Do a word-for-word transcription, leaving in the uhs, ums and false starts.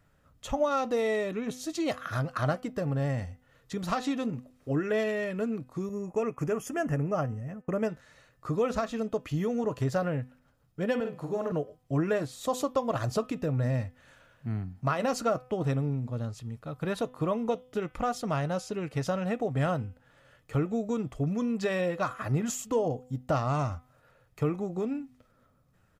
청와대를 쓰지 않, 않았기 때문에 지금 사실은 원래는 그걸 그대로 쓰면 되는 거 아니에요? 그러면 그걸 사실은 또 비용으로 계산을, 왜냐면 그거는 원래 썼었던 걸 안 썼기 때문에 음. 마이너스가 또 되는 거지 않습니까? 그래서 그런 것들 플러스 마이너스를 계산을 해보면 결국은 돈 문제가 아닐 수도 있다. 결국은